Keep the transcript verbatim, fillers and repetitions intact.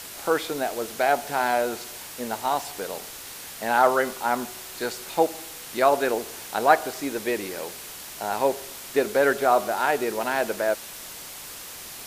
person that was baptized in the hospital. And I rem I'm just hope y'all did, a, I'd like to see the video. I hope did a better job than I did when I had to baptize.